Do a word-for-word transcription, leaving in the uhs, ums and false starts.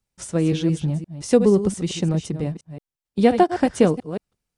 в своей жизни, все было посвящено тебе. Я так хотел,